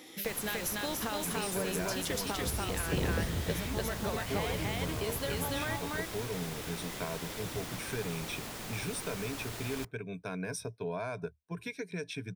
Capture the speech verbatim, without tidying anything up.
If it's not if a school policy, policy, what is the teacher's policy, policy on? Does the homework go ahead? Is there homework? Foram um resultado um pouco diferente. E justamente eu queria lhe perguntar nessa toada, por que que a criatividade